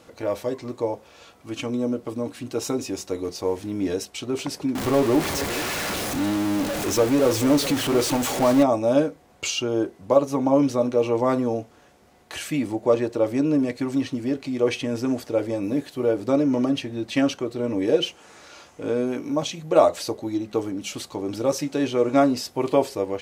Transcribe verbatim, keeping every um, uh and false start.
graphite, tylko wyciągniemy pewną kwintesencję z tego, co w nim jest. Przede wszystkim produkt mm, zawiera związki, które są wchłaniane przy bardzo małym zaangażowaniu krwi w układzie trawiennym, jak i również niewielkiej ilości enzymów trawiennych, które w danym momencie, gdy ciężko trenujesz, yy, masz ich brak w soku jelitowym i trzustkowym. Z racji tej, że organizm sportowca właśnie